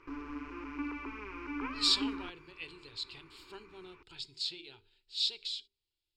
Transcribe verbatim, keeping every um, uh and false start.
I samarbejde med Adidas kan Frontrunner præsentere seks